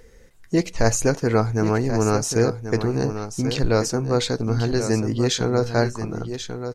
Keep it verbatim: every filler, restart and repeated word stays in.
یک تحصیلات راهنمایی مناسب بدون اینکه لازم باشد محل زندگیشان را ترک کنند.